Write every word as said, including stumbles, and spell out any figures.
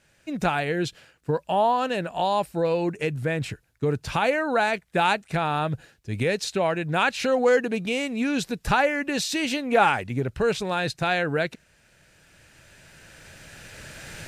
tires for on and off-road adventure. Go to Tire Rack dot com to get started. Not sure where to begin? Use the Tire Decision Guide to get a personalized tire rec.